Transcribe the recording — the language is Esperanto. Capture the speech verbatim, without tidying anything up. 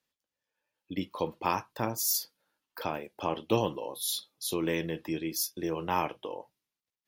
Li kompatas kaj pardonos, solene diris Leonardo.